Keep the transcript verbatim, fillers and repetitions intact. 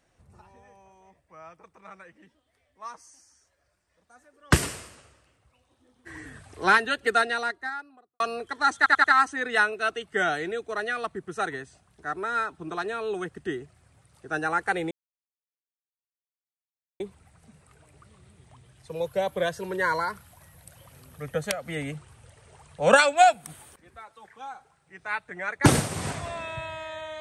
Oh, banter tenan iki. Las. Kertasnya, Bro. Lanjut kita nyalakan merton kertas kasir yang ketiga. Ini ukurannya lebih besar, guys. Karena buntelannya luwih gede. Kita nyalakan ini. Semoga berhasil menyala. Bledosnya piye iki? Ora umum. Kita coba, kita dengarkan.